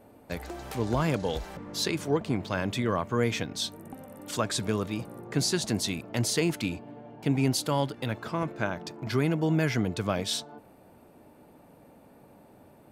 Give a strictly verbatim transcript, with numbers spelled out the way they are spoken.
reliable, safe working plan to your operations. Flexibility, consistency, and safety can be installed in a compact, drainable measurement device